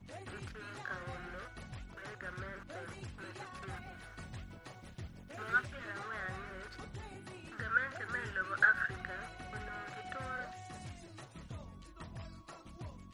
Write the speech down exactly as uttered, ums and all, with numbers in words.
Africa.